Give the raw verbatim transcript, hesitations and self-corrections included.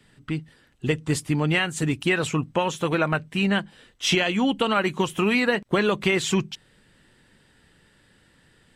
Le testimonianze di chi era sul posto quella mattina ci aiutano a ricostruire quello che è successo.